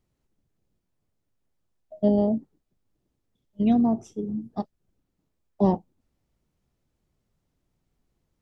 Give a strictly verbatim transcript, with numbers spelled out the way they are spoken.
어, 당연하지. 어, 어,